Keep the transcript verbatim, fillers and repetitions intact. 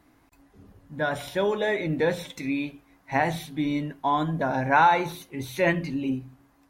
The solar industry has been on the rise recently.